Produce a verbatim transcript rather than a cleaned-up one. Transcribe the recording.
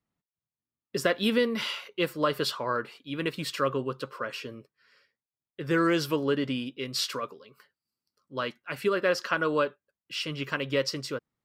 is that even if life is hard, even if you struggle with depression, there is validity in struggling. Like, I feel like that's kind of what Shinji kind of gets into.